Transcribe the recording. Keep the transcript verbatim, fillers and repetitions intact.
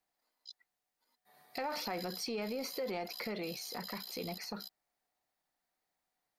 Efallai fod tuedd i ystyried cyrris ac ati'n ecsotig.